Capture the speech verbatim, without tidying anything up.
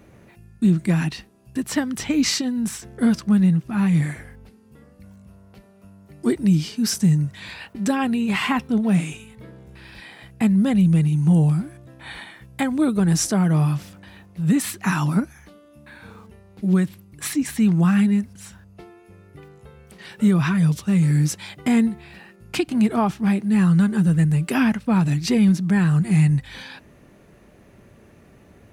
We've got The Temptations, Earth, Wind and Fire, Whitney Houston, Donny Hathaway, and many, many more. And we're going to start off this hour with CeCe Winans, the Ohio Players, and kicking it off right now, none other than the Godfather, James Brown, and